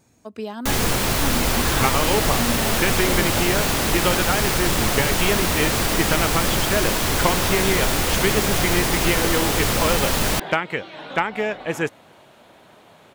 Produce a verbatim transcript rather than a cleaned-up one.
Europäer. Nach Europa. Deswegen bin ich hier. Ihr solltet eines wissen. Wer hier nicht ist, ist an der falschen Stelle. Kommt hierher. Spätestens die nächste G R O ist eure. Danke. Danke. Es ist